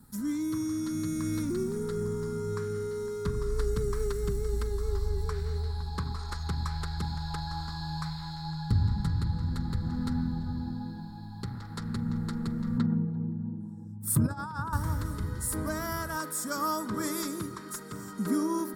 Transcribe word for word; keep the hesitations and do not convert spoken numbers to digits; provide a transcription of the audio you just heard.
Fly, spread out your wings. You've